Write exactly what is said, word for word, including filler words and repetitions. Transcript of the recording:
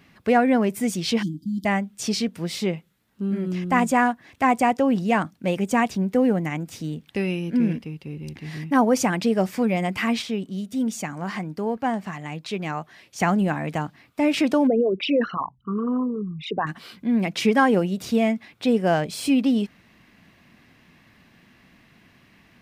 不要认为自己是很孤单，其实不是。嗯，大家大家都一样，每个家庭都有难题。对对对对对对。那我想这个妇人呢，她是一定想了很多办法来治疗小女儿的，但是都没有治好。哦，是吧？嗯，直到有一天，这个叙利